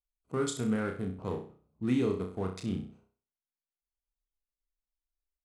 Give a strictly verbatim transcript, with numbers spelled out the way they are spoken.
First American Pope, Leo the fourteenth.